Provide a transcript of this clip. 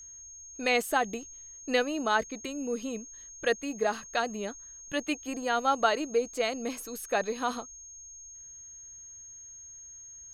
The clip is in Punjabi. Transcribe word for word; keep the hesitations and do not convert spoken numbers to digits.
ਮੈਂ ਸਾਡੀ ਨਵੀਂ ਮਾਰਕੀਟਿੰਗ ਮੁਹਿੰਮ ਪ੍ਰਤੀ ਗ੍ਰਾਹਕਾਂ ਦੀਆਂ ਪ੍ਰਤੀਕੀਰਿਆਵਾਂ ਬਾਰੇ ਬੇਚੈਨ ਮਹਿਸੂਸ ਕਰ ਰਿਹਾ ਹਾਂ।